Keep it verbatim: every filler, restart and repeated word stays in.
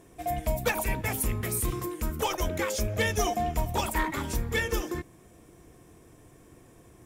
Bese, bese, bese. Quando o cacho